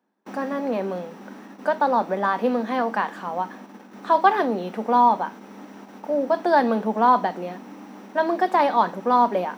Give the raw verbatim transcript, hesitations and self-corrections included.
ก็นั่นไงมึงก็ตลอดเวลาที่มึงให้โอกาสเขาอะเขาก็ทำอย่างนี้ทุกรอบอะกูก็เตือนมึงทุกรอบแบบเนี้ยแล้วมึงก็ใจอ่อนทุกรอบเลยอะ